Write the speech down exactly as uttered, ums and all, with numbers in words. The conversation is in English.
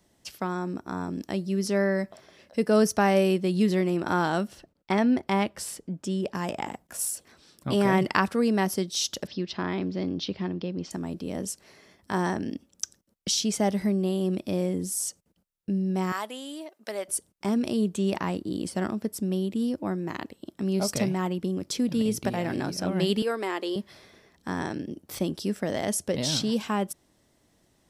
from um, a user who goes by the username of M X D I X. Okay. And after we messaged a few times and she kind of gave me some ideas, um, she said her name is Maddie, but it's M A D I E. So I don't know if it's Maddie or Maddie. I'm used okay. to Maddie being with two D's, but I don't know. So right. Maddie or Maddie, um, thank you for this. But yeah. she had